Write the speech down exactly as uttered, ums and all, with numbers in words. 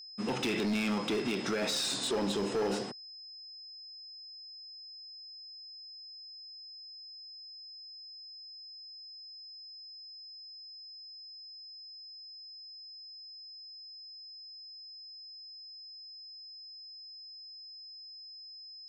update the name, update the address, so on and so forth.